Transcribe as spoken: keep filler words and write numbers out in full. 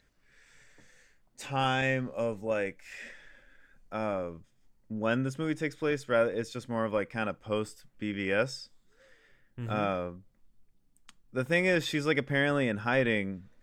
time of like uh when this movie takes place. Rather, it's just more of like kind of post B V S. Mm-hmm. Uh, the thing is, she's like apparently in hiding